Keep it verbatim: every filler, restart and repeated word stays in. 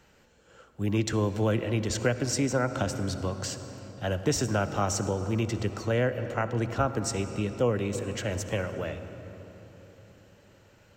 We need to avoid any discrepancies in our customs books, and if this is not possible, we need to declare and properly compensate the authorities in a transparent way.